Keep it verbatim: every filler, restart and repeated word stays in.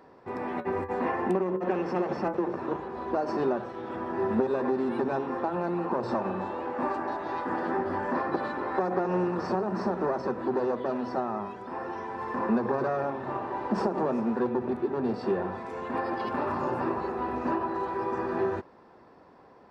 merupakan salah satu tak silat bela diri dengan tangan kosong. Merupakan salah satu aset budaya bangsa negara Kesatuan Republik Indonesia.